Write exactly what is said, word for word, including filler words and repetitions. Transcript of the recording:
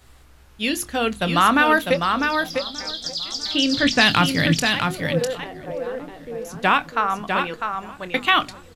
Use code the Use Mom code Hour the Mom Hour fifteen percent off your percent off your entire dot com dot com when you account.